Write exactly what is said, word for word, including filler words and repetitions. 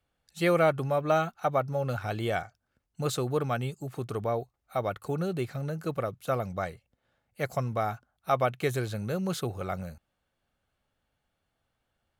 जेवरा दुमाब्ला आबाद मावनो हालिया, मोसौ बोरमानि उफुद्रुगआव आबादखौनो दैखांनो गोब्राब जालांबाय, एखनबा आबाद गेजेरजोंनो मोसौ होलाङो।